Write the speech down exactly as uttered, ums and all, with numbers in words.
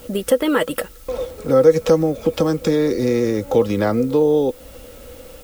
dicha temática. La verdad que estamos justamente eh, coordinando